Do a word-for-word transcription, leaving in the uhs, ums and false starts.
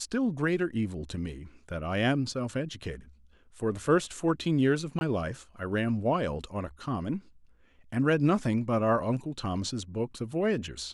Still greater evil to me that I am self-educated. For the first fourteen years of my life, I ran wild on a common and read nothing but our Uncle Thomas's books of voyages.